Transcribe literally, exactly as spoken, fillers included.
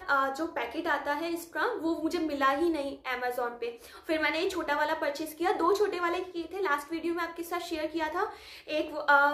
जो पैकेट आता है इसका वो मुझे मिला ही नहीं अमेजोन पे। फिर मैंने ये छोटा वाला परचेज किया, दो छोटे वाले किए थे, लास्ट वीडियो में आपके साथ शेयर किया था। एक